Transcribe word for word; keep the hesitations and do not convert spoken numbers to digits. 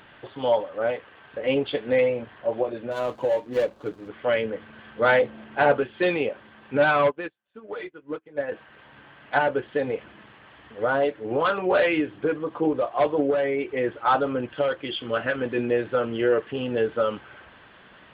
smaller, right? The ancient name of what is now called, yeah, because of the framing, right? Abyssinia. Now, there's two ways of looking at Abyssinia, right? One way is biblical. The other way is Ottoman Turkish, Mohammedanism, Europeanism,